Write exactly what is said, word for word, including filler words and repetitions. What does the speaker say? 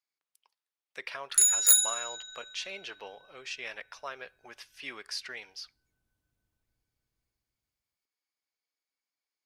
The county has a mild but changeable oceanic climate with few extremes.